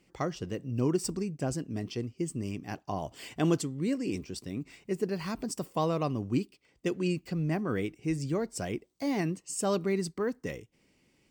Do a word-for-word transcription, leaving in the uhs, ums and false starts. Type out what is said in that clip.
parsha that noticeably doesn't mention his name at all. And what's really interesting is that it happens to fall out on the week that we commemorate his yortzeit and celebrate his birthday.